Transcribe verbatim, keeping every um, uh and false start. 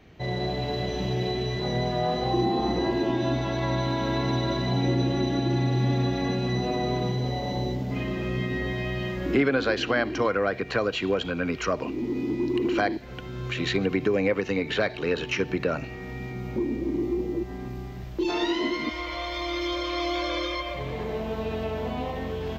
Even as I swam toward her, I could tell that she wasn't in any trouble. In fact, she seemed to be doing everything exactly as it should be done.